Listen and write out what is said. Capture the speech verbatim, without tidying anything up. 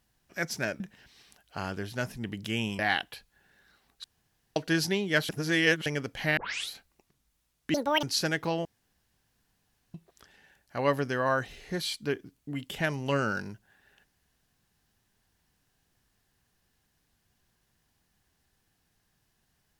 That's not, uh, there's nothing to be gained at. Walt Disney, yes, this is the editing of the past. Being cynical. However, there are his that we can learn.